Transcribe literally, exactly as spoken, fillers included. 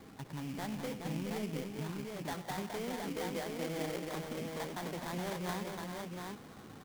La cantante Emilia Iglesias, cantante desde hace bastantes años más.